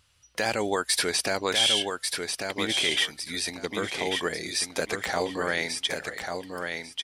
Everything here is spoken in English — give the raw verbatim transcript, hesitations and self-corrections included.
Data works to establish data works to establish communications using the Berthold rays that the Calamarain that the Calamarain